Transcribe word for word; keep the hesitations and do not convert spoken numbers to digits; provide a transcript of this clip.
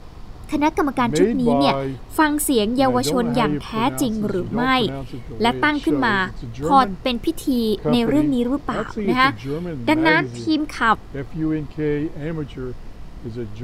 คณะกรรมการชุดนี้เนี่ยฟังเสียงเยาวชนอย่างแท้จริงหรือไม่และตั้งขึ้นมาพอเป็นพิธีในเรื่องนี้หรือเปล่านะคะดังนั้นทีมข่าว